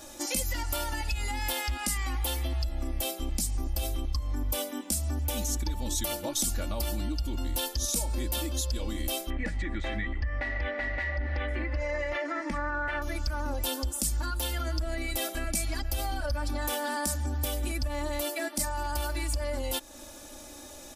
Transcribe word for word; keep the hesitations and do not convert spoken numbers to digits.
Inscrevam-se no nosso canal no YouTube, só Remix Piauí, e ative o sininho. Se derramava em cantos, a fila doida pra mim já tô gostando. E bem que eu te avisei.